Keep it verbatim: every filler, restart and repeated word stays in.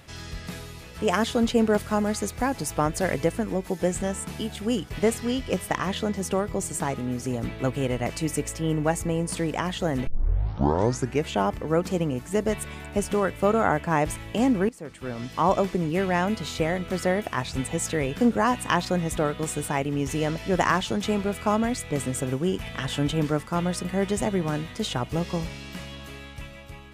The Ashland Chamber of Commerce is proud to sponsor a different local business each week. This week, it's the Ashland Historical Society Museum, located at two sixteen West Main Street, Ashland. Browse the gift shop, rotating exhibits, historic photo archives, and research room, all open year-round to share and preserve Ashland's history. Congrats, Ashland Historical Society Museum. You're the Ashland Chamber of Commerce Business of the Week. Ashland Chamber of Commerce encourages everyone to shop local.